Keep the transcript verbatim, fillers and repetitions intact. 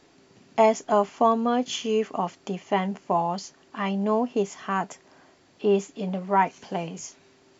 As a former chief of defence force I know his heart is in the right place